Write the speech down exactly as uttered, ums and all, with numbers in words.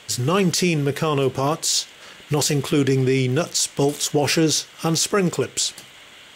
There's nineteen Meccano parts, not including the nuts, bolts, washers and spring clips.